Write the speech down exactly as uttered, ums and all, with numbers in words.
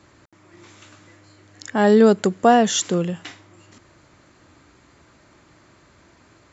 але тупая что ли